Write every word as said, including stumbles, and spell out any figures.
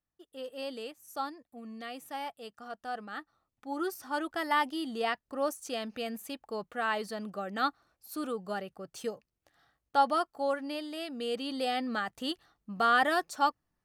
आइएएले सन् उन्नाइस सय एकहत्तरमा पुरुषहरूका लागि ल्याक्रोस च्याम्पियनसिपको प्रायोजन गर्न सुरु गरेको थियो, तब कोर्नेलले मेरिल्यान्डमाथि बाह्र छक